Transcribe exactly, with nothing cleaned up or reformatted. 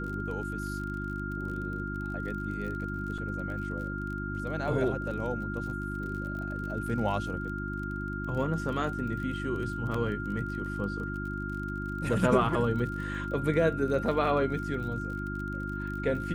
وذا اوفيس والحاجات دي هي اللي كانت منتشره زمان شويه، مش زمان قوي أهو. حتى اللي هو منتصف ال ألفين وعشرة كده. هو انا سمعت ان في شو اسمه هاو اي ميت يور فازر، ده تبع هاو اي ميت بجد، ده تبع هاو اي ميت يور مازر. كان في